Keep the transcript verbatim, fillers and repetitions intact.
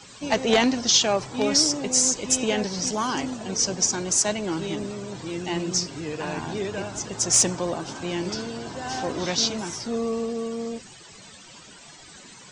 At the end of the show, of course, it's it's the end of his life, and so the sun is setting on him, and uh, it's, it's a symbol of the end for Urashima.